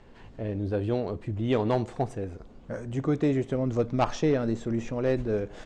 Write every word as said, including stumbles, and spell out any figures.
Et nous avions publié en normes françaises. Du côté justement de votre marché, hein, des solutions L E D,